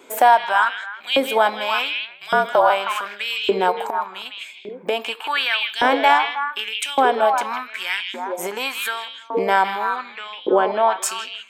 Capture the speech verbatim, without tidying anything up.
saba mwezi wa Mei mwaka wa elfu mbili na kumi, Benki Kuu ya Uganda ilitoa noti mpya zilizo na muundo wa noti